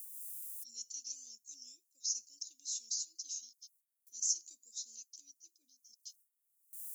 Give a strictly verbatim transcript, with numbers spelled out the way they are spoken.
Il est également connu pour ses contributions scientifiques ainsi que pour son activité politique.